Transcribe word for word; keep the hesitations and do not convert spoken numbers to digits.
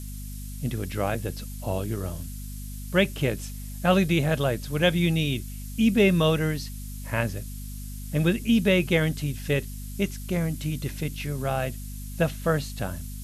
into a drive that's all your own. Brake kits, L E D headlights, whatever you need, eBay Motors has it. And with eBay Guaranteed Fit, it's guaranteed to fit your ride the first time.